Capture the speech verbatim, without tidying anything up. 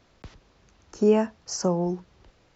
киа соул